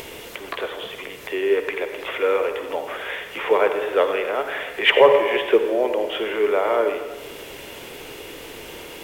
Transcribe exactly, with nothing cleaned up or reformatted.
toute sa sensibilité, et puis la petite fleur et tout. Non, il faut arrêter ces âneries-là. Et je crois que justement, dans ce jeu-là,